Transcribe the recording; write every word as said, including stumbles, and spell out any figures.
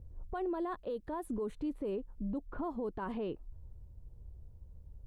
पण मला एकाच गोष्टीचे दुःख होत आहे.